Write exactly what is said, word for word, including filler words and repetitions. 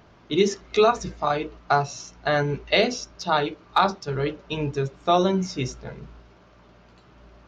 It is classified as an S-type asteroid in the Tholen system.